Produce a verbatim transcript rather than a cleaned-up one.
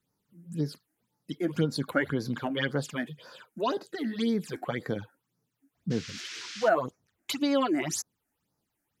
this, the influence of Quakerism can't be overestimated. Why did they leave the Quaker movement? Well, to be honest,